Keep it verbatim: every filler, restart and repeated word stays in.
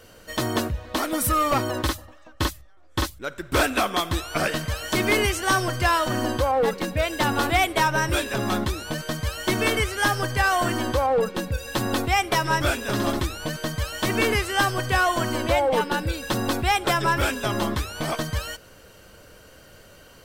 Natipenda mami. Sibili Islamu town. Natipenda mami. Penda mami. Sibili Islamu town. Penda mami. Sibili Islamu town. Penda mami. Penda mami.